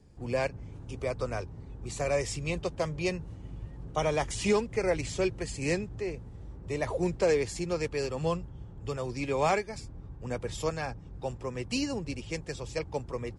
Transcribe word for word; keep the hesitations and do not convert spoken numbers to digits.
vehicular y peatonal. Mis agradecimientos también para la acción que realizó el presidente de la Junta de Vecinos de Pedro Montt, don Audilio Vargas, una persona comprometida, un dirigente social comprometido